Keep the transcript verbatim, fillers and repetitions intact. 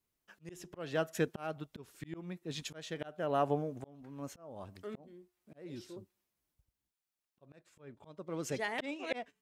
nesse projeto que você está do teu filme, que a gente vai chegar até lá, vamos, vamos nessa ordem. Então, uhum. é isso. Fechou. Como é que foi? Conta pra você. Já Quem é, é